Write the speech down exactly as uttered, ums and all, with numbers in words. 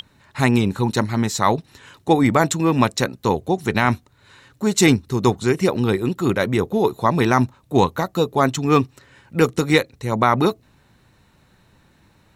hai nghìn không trăm hai mươi sáu của Ủy ban Trung ương Mặt trận Tổ quốc Việt Nam. Quy trình, thủ tục giới thiệu người ứng cử đại biểu Quốc hội khóa mười lăm của các cơ quan trung ương được thực hiện theo ba bước.